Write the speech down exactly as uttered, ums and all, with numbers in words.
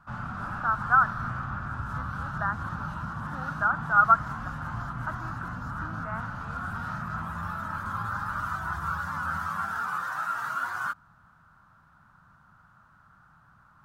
ਸਾਵਧਾਨ, ਜਿਸ ਨੇ ਬੈਂਕ ਤੋਂ ਖੋਣ ਦਾ ਦਾਅਵਾ ਕੀਤਾ ਅਤੇ ਇੱਕ ਬੀਸੀ ਲੈਣ ਦੇ